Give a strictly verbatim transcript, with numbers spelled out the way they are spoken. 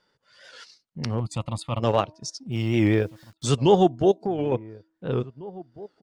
ця трансферна вартість. І з одного боку,